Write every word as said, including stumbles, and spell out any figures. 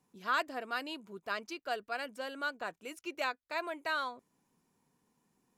ह्या धर्मांनी भुतांची कल्पना जल्माक घातलीच कित्याक काय म्हणटा हांव.